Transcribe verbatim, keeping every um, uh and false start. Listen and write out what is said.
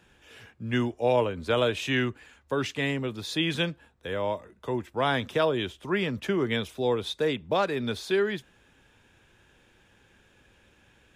New Orleans. L S U, first game of the season. They are Coach Brian Kelly is three and two against Florida State, but in the series